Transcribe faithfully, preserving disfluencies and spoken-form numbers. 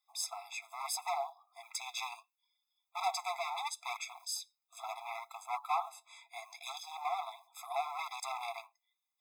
slash reverse of all M T G. We'd like to thank our newest patrons, Vladimir Gavorkov and A E Marling, for already donating.